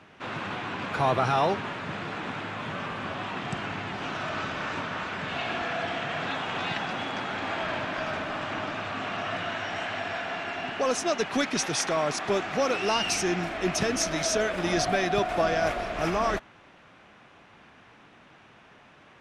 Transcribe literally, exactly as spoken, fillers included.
Carvajal. Well, it's not the quickest of starts, but what it lacks in intensity certainly is made up by a, a large...